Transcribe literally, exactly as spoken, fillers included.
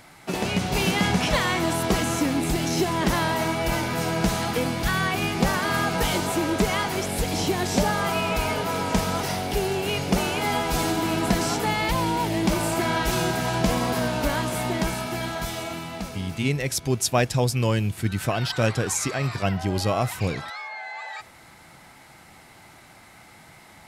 Die Ideenexpo zweitausendneun, für die Veranstalter ist sie ein grandioser Erfolg.